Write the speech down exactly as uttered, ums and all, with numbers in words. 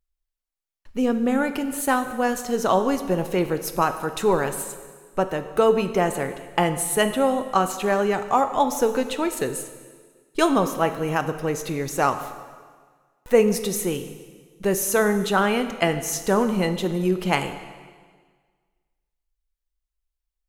The American Southwest has always been a favorite spot for tourists, but the Gobi Desert and Central Australia are also good choices. You'll most likely have the place to yourself. Things to see: the CERN Giant and Stonehenge in the U K.